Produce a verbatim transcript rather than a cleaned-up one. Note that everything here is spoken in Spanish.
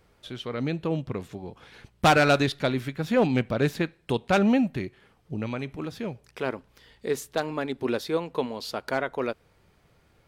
asesoramiento a un prófugo para la descalificación me parece totalmente una manipulación. Claro, es tan manipulación como sacar a colación